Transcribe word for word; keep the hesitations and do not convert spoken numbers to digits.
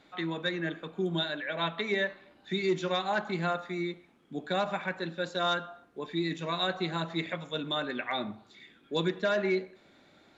وبين الحكومة العراقية في إجراءاتها في مكافحة الفساد وفي إجراءاتها في حفظ المال العام. وبالتالي